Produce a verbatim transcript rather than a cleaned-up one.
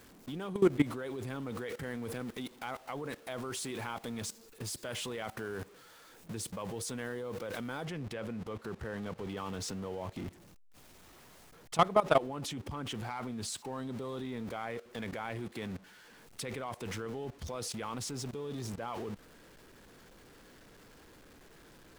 You know who would be great with him, a great pairing with him? I, I wouldn't ever see it happening, especially after this bubble scenario, but imagine Devin Booker pairing up with Giannis in Milwaukee. Talk about that one two punch of having the scoring ability and guy and a guy who can take it off the dribble, plus Giannis's abilities. That would